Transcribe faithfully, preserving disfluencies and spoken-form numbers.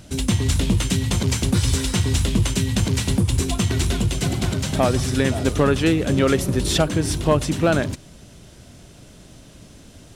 Hi, this is Liam from The Prodigy, and you're listening to Chucker's Party Planet.